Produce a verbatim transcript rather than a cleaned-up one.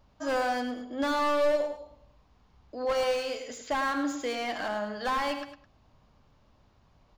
Uh, now we something uh, like